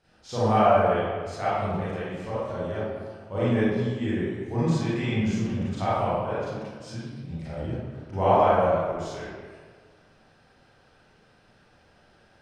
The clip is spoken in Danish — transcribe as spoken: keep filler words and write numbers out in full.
som har øh, skabt en rigtig, rigtig flot karriere. Og en af de øh, grunde til det, det er en beslutning, du træffer relativt tidligt i din karriere. Du arbejder hos øh,